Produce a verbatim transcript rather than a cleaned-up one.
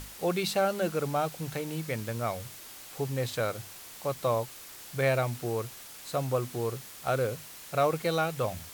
ओडिशा नोगोरमा खुंथायनि बेन्दोंआव भुबनेश्वर, कटक, बेरहामपुर, सम्बलपुर आरो राउरकेला दं।